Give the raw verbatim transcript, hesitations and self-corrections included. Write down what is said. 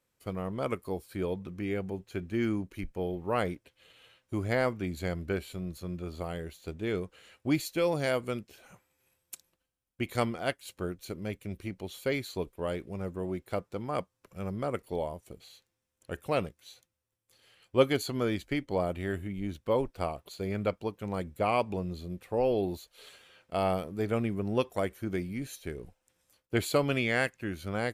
in our medical field to be able to do people right who have these ambitions and desires to do. We still haven't become experts at making people's face look right whenever we cut them up in a medical office or clinics. Look at some of these people out here who use Botox. They end up looking like goblins and trolls. Uh, they don't even look like who they used to. There's so many actors and actors